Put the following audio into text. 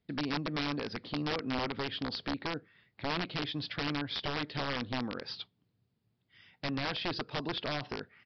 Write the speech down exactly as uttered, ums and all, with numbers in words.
To be in demand as a keynote and motivational speaker, communications trainer, storyteller, and humorist. And now she is a published author